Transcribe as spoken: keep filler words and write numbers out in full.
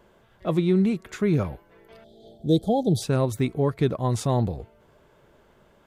of a unique trio. They call themselves the Orchid Ensemble.